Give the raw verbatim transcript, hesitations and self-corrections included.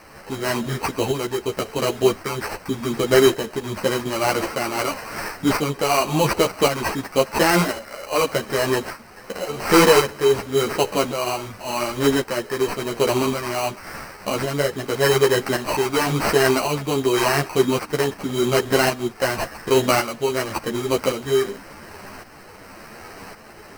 tizennyolc a hulladékot, akkor abból pénzt tudjuk a bevételt tudjuk szerezni a város számára. Viszont a most aktuális ügy kapcsán alapvetően egy félreértésből fakad a, a nézeteltérés, vagy akarom mondani a, az embereknek az elégedetlensége, hiszen azt gondolják, hogy most rendkívül nagy drágítást próbál a polgármesteri hivatal az ő